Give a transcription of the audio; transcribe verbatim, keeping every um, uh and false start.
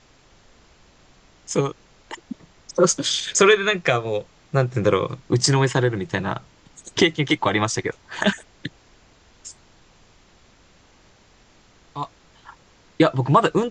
そう、そうそう。それでなんかもう、なんて言うんだろう、打ちのめされるみたいな経験結構ありましたけど。あ、いや、僕まだ運